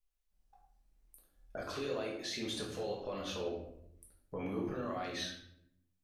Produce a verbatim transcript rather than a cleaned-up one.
A clear light seems to fall upon us all when we open our eyes.